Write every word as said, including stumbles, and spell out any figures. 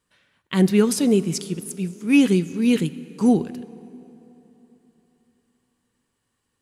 And we also need these qubits to be really, really good.